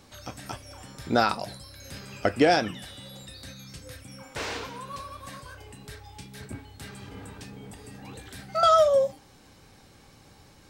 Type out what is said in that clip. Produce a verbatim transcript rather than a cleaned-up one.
Now, again. No.